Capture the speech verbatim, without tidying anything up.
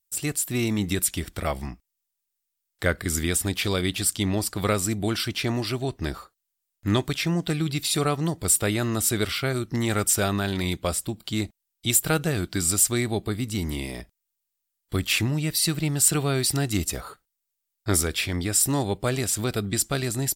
последствиями детских травм. Как известно, человеческий мозг в разы больше, чем у животных, но почему-то люди все равно постоянно совершают нерациональные поступки и страдают из-за своего поведения. Почему я все время срываюсь на детях? Зачем я снова полез в этот бесполезный спорт?